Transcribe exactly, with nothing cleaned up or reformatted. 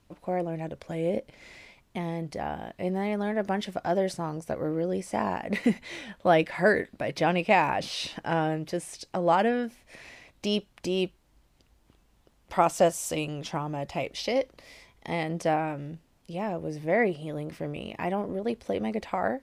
of course I learned how to play it. And uh, and then I learned a bunch of other songs that were really sad, like Hurt by Johnny Cash. Um, just a lot of deep, deep processing trauma type shit. And um, yeah, it was very healing for me. I don't really play my guitar.